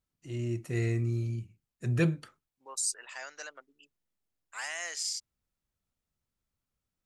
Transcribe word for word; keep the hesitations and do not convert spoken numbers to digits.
ايه تاني؟ الدب. بص الحيوان ده لما بيجي. عاش.